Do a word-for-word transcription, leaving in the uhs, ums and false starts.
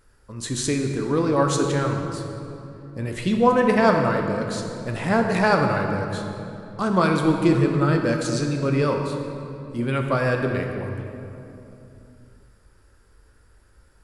ones who say that there really are such animals. And if he wanted to have an ibex, and had to have an ibex, I might as well give him an ibex as anybody else, even if I had to make one.